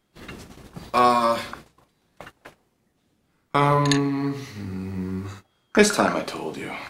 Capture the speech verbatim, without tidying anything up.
Uh... Um... Hmm. It's time I told you.